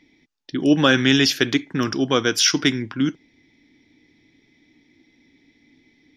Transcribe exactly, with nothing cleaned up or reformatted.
Die oben allmählich verdickten und oberwärts schuppigen Blüten